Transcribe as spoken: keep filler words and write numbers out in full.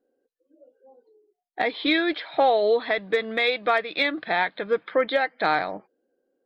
A huge hole had been made by the impact of the projectile.